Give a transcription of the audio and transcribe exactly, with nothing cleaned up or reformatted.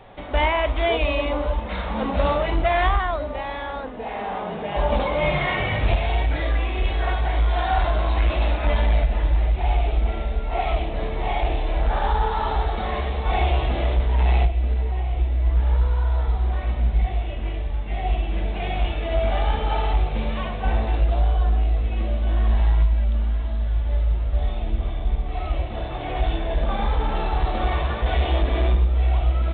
Bad dreams. I'm going down, down, down, down.